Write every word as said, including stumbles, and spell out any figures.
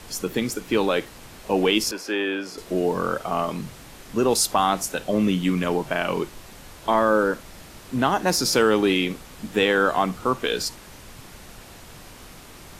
It's the things that feel like oases or um, little spots that only you know about are not necessarily there on purpose.